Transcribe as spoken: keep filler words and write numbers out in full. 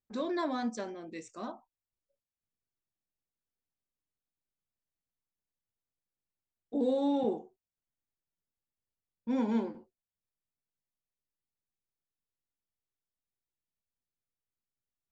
どんなワンちゃんなんですか？おおー、うんうん。